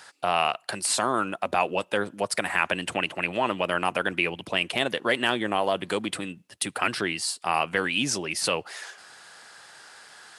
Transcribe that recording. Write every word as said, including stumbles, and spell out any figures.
uh, concern about what they're what's going to happen in twenty twenty-one and whether or not they're going to be able to play in Canada. Right now, you're not allowed to go between the two countries uh, very easily. So